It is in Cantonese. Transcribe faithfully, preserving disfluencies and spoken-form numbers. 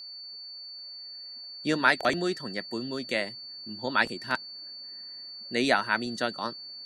要買鬼妹同日本妹嘅，唔好買其他，理由下面再講